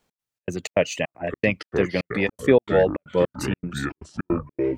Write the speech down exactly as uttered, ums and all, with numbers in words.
as a touchdown. I think there's going to be a field goal by both teams.